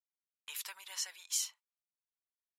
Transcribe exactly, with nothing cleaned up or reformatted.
Eftermiddagsavis